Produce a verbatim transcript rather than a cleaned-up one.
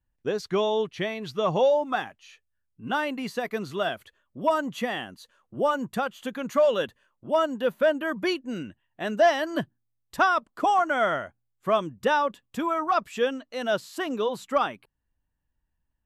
This goal changed the whole match. ninety seconds left, one chance, one touch to control it, one defender beaten, and then top corner! From doubt to eruption in a single strike.